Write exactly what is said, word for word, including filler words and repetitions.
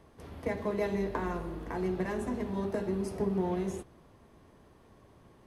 que acolhe a, a, a lembrança remota de uns pulmões